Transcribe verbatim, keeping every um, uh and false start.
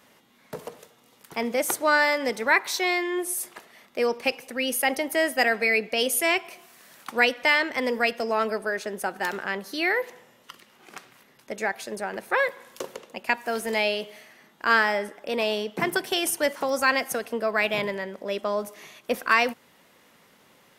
And this one, the directions, they will pick three sentences that are very basic, write them, and then write the longer versions of them on here. The directions are on the front. I kept those in a uh, in a pencil case with holes on it so it can go right in and then labeled. If I